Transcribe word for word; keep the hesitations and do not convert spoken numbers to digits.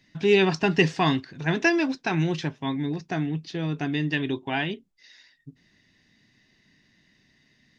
Tiene bastante funk. Realmente a mí me gusta mucho el funk. Me gusta mucho también Jamiroquai.